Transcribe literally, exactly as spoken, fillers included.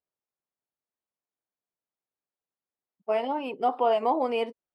Bueno, y nos podemos unir